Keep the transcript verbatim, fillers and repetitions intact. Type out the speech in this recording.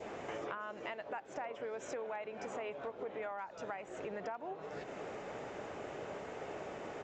Um, and at that stage we were still waiting to see if Brooke would be all right to race in the double.